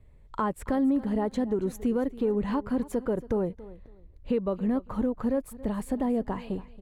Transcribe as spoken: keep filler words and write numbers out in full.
आजकाल मी घराच्या दुरुस्तीवर केवढा खर्च करतोय हे बघणं खरोखरच त्रासदायक आहे.